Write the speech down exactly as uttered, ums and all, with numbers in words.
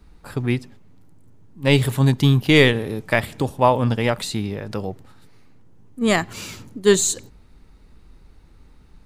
gebied, negen van de tien keer uh, krijg je toch wel een reactie uh, erop. Ja, dus